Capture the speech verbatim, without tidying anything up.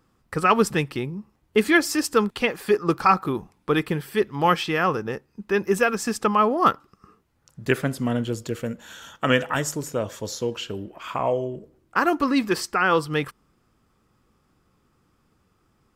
Because I was thinking, if your system can't fit Lukaku, but it can fit Martial in it, then is that a system I want? Different managers, different. I mean, I still say for Solskjaer, how... I don't believe the styles make...